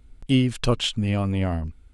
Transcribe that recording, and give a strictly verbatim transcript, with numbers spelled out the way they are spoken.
Eve touched me on the arm.